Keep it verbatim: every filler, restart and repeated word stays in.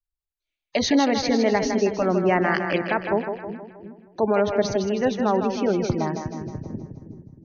Es una versión de la serie colombiana El Capo, como Los perseguidos Mauricio Islas.